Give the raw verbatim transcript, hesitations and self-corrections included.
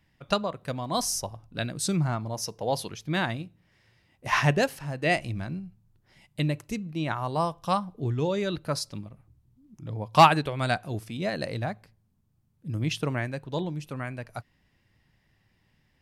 تعتبر كمنصة لأن اسمها منصة تواصل اجتماعي، هدفها دائما إنك تبني علاقة ولويال كاستمر اللي هو قاعدة عملاء أوفياء لإلك إنهم يشتروا من عندك وضلوا يشتروا من عندك أكثر.